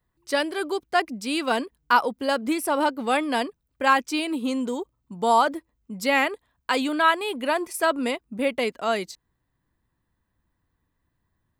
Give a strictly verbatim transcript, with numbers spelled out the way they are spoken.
चन्द्रगुप्तक जीवन आ उपलब्धिसभक वर्णन प्राचीन हिन्दू, बौद्ध, जैन आ यूनानी ग्रन्थसभमे भेटैत अछि।